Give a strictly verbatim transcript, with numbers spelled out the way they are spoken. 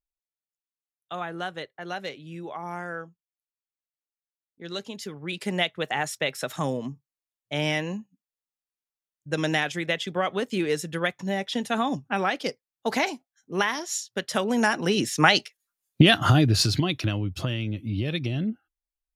Oh, I love it. I love it. You are, you're looking to reconnect with aspects of home, and the menagerie that you brought with you is a direct connection to home. I like it. Okay. Last, but totally not least, Mike. Yeah. Hi, this is Mike, and I'll be playing yet again